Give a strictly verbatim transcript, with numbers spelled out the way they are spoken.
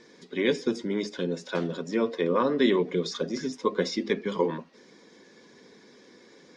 Приветствовать министра иностранных дел Таиланда и его превосходительство Кассита Перома.